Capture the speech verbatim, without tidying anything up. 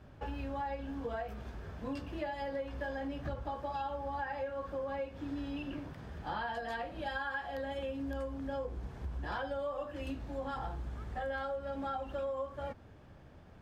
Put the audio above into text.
Iwai luai, mukia ele talani ka papa awai o ka waikini. Ala ia ele e no no, nalo o ka ipuha, ka laula mau ka o ka